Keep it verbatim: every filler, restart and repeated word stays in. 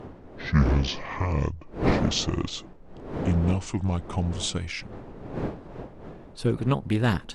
She has had, she says, enough of my conversation. So it could not be that.